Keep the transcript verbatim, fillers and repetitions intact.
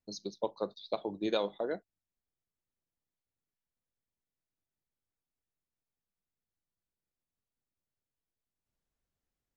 ناس بتفكر تفتحه جديد أو حاجة؟